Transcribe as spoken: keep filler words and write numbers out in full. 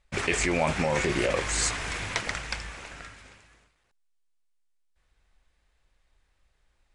if you want more videos.